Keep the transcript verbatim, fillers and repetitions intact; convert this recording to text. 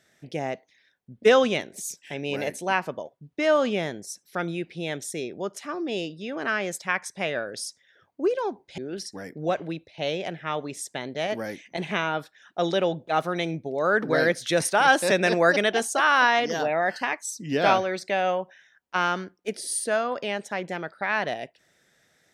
get billions. I mean, right. It's laughable. Billions from U P M C. Well, tell me, you and I as taxpayers, we don't choose right. what we pay and how we spend it right. and have a little governing board where right. it's just us and then we're going to decide yeah. where our tax yeah. dollars go. Um, it's so anti-democratic.